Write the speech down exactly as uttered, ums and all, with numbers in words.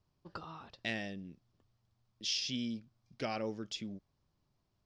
Oh, God. And she got over to